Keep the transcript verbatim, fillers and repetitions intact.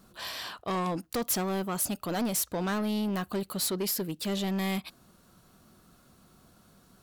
to celé vlastne konanie spomalí, nakoľko súdy sú vyťažené.